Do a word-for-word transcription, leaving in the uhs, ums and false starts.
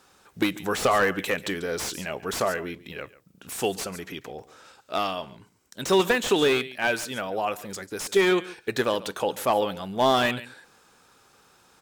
we we're sorry we can't do this. You know, we're sorry we you know fooled so many people. Um, until eventually, as you know, a lot of things like this do, it developed a cult following online.